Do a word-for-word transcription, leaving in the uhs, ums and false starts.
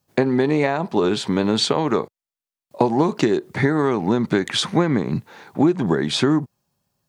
and Minneapolis, Minnesota. A look at Paralympic swimming with racer